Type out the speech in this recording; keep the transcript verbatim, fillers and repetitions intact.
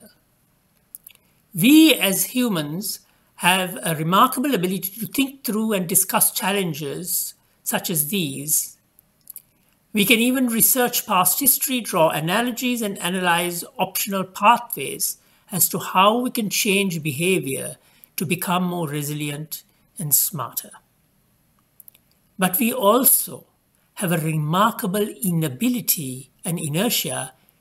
We as humans have a remarkable ability to think through and discuss challenges such as these. We can even research past history, draw analogies, and analyze optional pathways as to how we can change behavior to become more resilient and smarter. But we also have a remarkable inability and inertia